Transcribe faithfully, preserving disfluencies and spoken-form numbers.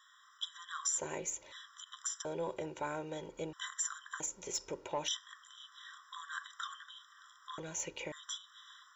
size, the external environment impacts on us disproportionately on our economy, on our security,